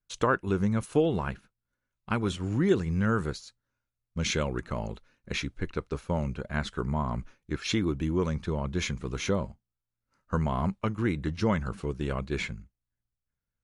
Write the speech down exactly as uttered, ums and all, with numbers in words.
start living a full life. I was really nervous," Michelle recalled as she picked up the phone to ask her mom if she would be willing to audition for the show. Her mom agreed to join her for the audition.